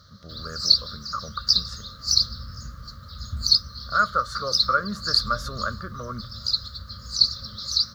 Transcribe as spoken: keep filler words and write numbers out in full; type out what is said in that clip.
level of incompetency. After Scott Brown's dismissal and put my own